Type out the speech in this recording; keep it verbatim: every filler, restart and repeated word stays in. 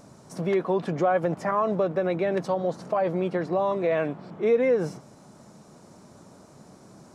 vehicle to drive in town, but then again, it's almost five meters long, and it is